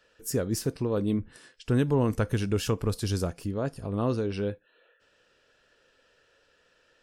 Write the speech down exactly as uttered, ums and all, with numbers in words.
a vysvetľovaním, že to nebolo len také, že došiel proste, že zakývať, ale naozaj, že